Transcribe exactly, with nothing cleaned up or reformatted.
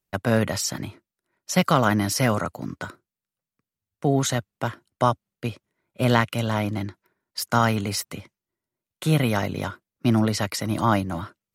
ja pöydässäni sekalainen seurakunta. Puuseppä, pappi, eläkeläinen, stylisti, kirjailija minun lisäkseni ainoa.